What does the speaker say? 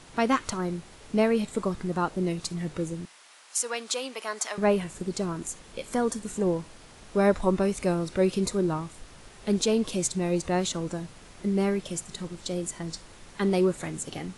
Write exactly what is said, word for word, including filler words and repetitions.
By that time, Mary had forgotten about the note in her bosom, so when Jane began to array her for the dance, it fell to the floor, whereupon both girls broke into a laugh, and Jane kissed Mary's bare shoulder, and Mary kissed the top of Jane's head, and they were friends again.